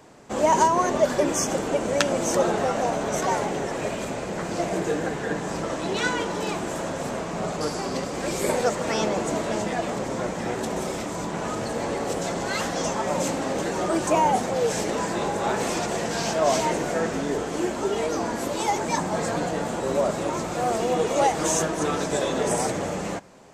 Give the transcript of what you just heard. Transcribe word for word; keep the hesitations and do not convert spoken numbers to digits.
Yeah, I want the instant, the green instead of purple on the sky. And now I can't. Little planets, I think. Wait, Dad, wait. No, I referred to you. Yeah, no. For what? Oh, what?